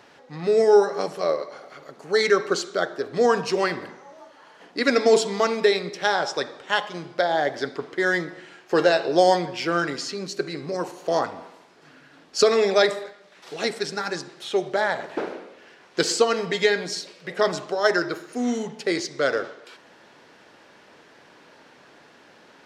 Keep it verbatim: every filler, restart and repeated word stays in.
more of a, a greater perspective, more enjoyment. Even the most mundane tasks like packing bags and preparing for that long journey seems to be more fun. Suddenly life, life is not as so bad. The sun begins, becomes brighter, the food tastes better.